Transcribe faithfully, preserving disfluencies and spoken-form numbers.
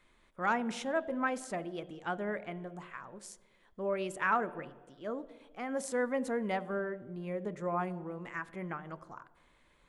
For I am shut up in my study at the other end of the house. Laurie is out a great deal, and the servants are never near the drawing room after nine o'clock.